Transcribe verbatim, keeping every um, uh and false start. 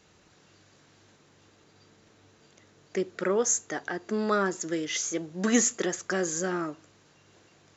ты просто отмазываешься быстро сказал